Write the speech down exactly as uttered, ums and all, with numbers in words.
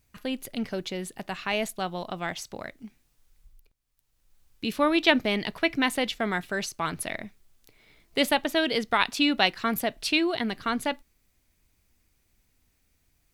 athletes and coaches at the highest level of our sport. Before we jump in, a quick message from our first sponsor. This episode is brought to you by Concept two and the Concept